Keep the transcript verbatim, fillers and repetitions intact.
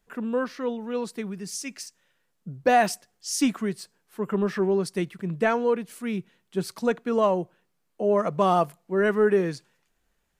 commercial real estate with the six best secrets for commercial real estate. You can download it free. Just click below or above, wherever it is.